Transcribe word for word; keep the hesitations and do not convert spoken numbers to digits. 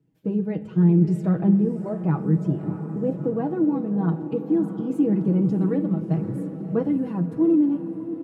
Favorite time to start a new workout routine. With the weather warming up, it feels easier to get into the rhythm of things. Whether you have twenty minutes